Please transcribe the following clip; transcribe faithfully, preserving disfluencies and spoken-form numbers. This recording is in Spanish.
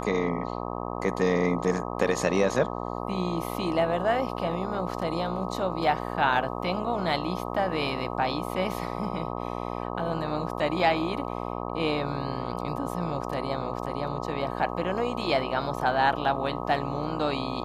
que, que te interesaría hacer? Sí, sí, la verdad es que a mí me gustaría mucho viajar. Tengo una lista de, de países a donde me gustaría ir. Eh, entonces me gustaría, me gustaría mucho viajar, pero no iría, digamos, a dar la vuelta al mundo y,